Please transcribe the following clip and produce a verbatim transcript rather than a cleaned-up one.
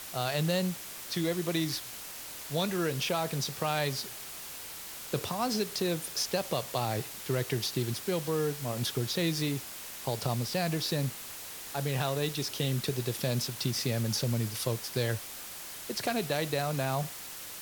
Uh, and then to everybody's wonder and shock and surprise, the positive step up by directors Steven Spielberg, Martin Scorsese, Paul Thomas Anderson. I mean, how they just came to the defense of T C M and so many of the folks there. It's kind of died down now.